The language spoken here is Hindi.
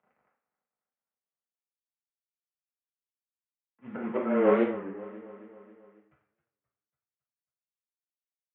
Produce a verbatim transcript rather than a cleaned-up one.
बिल्कुल नहीं होगी।